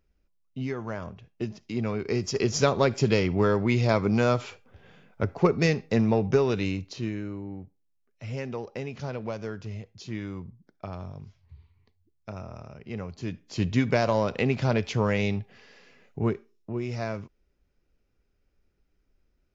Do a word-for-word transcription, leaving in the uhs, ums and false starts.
year round. It's, you know, it's it's not like today where we have enough equipment and mobility to handle any kind of weather, to to um, uh, you know, to to do battle on any kind of terrain. We we have